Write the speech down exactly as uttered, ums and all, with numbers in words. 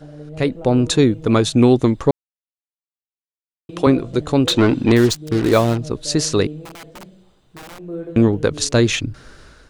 Cape Bon too, the most northern point of the continent nearest to the islands of Sicily. General devastation.